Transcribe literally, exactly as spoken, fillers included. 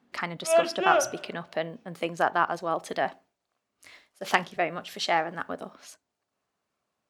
kind of discussed about speaking up and, and things like that as well today. So thank you very much for sharing that with us.